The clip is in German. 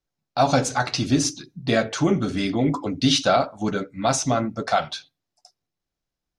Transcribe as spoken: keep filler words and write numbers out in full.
Auch als Aktivist der Turnbewegung und Dichter wurde Maßmann bekannt.